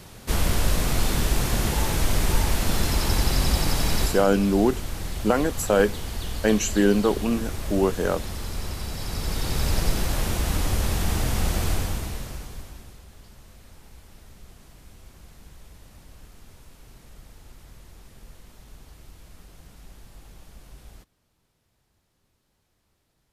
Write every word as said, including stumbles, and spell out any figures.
Sozialen Not lange Zeit ein schwelender Unruheherd.